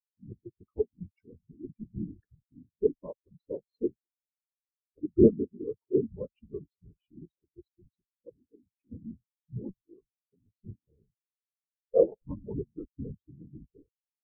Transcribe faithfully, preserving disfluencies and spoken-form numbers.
the difficult nature of the interview companies built up themselves safely. It would be a video recording what she goes to achieve the distance of probably journey northward from the Saint Lawrence. Fell upon one of her fields in the winter,